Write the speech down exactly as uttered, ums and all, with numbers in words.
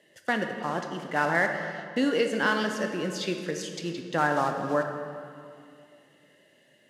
friend of the pod, Aoife Gallagher, who is an analyst at the Institute for Strategic Dialogue and Work